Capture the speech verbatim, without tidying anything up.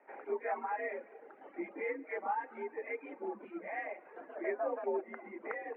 क्योंकि हमारे सीटेज के बाद जीतने की बूटी है, ये तो मोदी जी थे।